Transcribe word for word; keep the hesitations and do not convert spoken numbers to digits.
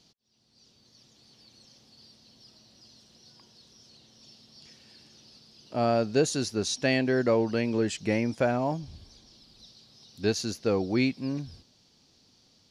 Uh, this is the standard Old English game fowl. This is the Wheaton